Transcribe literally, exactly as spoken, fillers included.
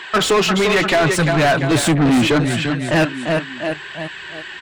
Our social media accounts of the, the Super Leisure. And, and, and, and